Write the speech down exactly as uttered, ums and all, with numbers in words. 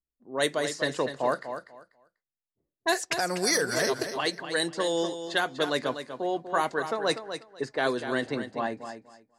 right by right Central, by Central Park. Park. That's, That's kind of weird, right? Like a bike, bike rental shop, but like a, like a full proper. It's not like this guy was renting bikes